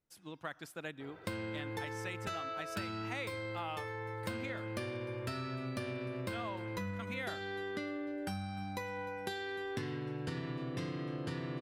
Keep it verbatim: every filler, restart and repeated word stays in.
little practice that I do, and I say to them, I say, hey, uh, come here. No, come here.